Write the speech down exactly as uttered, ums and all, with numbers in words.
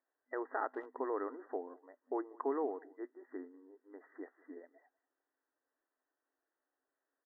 è usato in colore uniforme o in colori e disegni messi assieme.